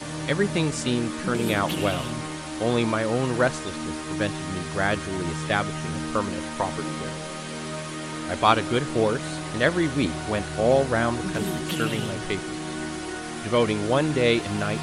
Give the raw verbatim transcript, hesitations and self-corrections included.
Everything seemed turning out well, only my own restlessness prevented me gradually establishing a permanent property there. I bought a good horse, and every week went all round the country serving my papers, devoting one day and night